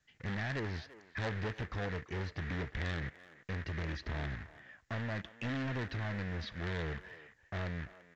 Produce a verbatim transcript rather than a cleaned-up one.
And that is how difficult it is to be a parent in today's time. Unlike any other time in this world, um,